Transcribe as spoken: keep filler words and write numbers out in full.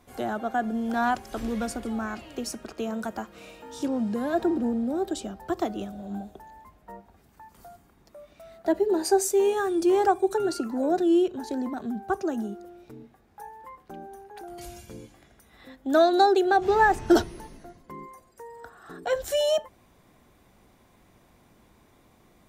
Kayak apakah benar top global satu martif seperti yang kata Hilda atau Bruno atau siapa tadi yang ngomong. Tapi masa sih anjir, aku kan masih glory, masih lima puluh empat lagi. nol nol lima belas. Alah. M V P.